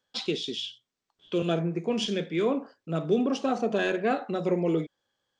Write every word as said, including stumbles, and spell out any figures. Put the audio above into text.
των αρνητικών συνεπειών να μπουν μπροστά αυτά τα έργα, να δρομολογήσουν